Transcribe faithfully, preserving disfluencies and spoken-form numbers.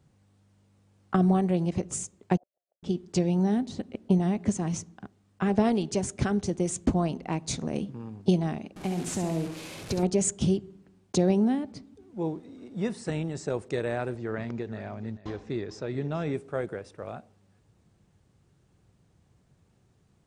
I'm wondering if it's I keep doing that, you know, because I I've only just come to this point actually, mm. you know, and so do I just keep doing that? Well, you've seen yourself get out of your anger now and into your fear, so you know you've progressed, right?